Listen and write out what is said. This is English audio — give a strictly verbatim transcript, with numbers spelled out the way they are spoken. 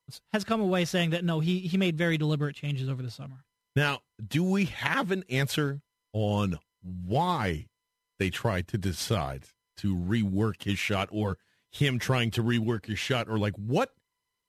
has come away saying that, no, he, he made very deliberate changes over the summer. Now, do we have an answer on why they tried to decide to rework his shot, or him trying to rework his shot, or like what